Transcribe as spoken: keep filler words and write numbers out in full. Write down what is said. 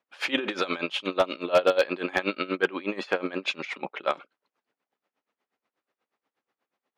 Viele dieser Menschen landen leider in den Händen beduinischer Menschenschmuggler.